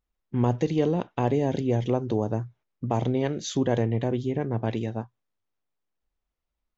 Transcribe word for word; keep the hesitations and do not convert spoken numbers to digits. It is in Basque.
Materiala hareharri harlandua da, barnean zuraren erabilera nabaria da.